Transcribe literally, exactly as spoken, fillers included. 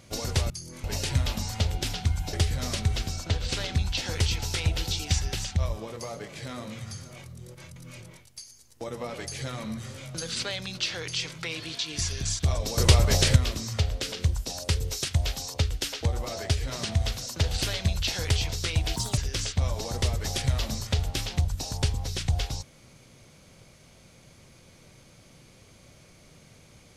What about the come? The come. The flaming church of baby Jesus. Oh, what about the come? What about the come? The flaming church of baby Jesus. Oh, what about the come? What about the come? The flaming church of baby Jesus. Oh, what about the come?